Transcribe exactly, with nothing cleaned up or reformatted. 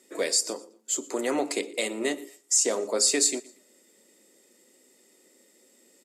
questo, supponiamo che n sia un qualsiasi